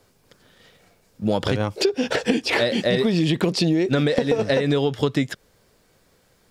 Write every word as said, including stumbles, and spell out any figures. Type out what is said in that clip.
Bon après. du coup, elle, du coup j'ai continué. Non mais elle est, elle est neuroprotectrice.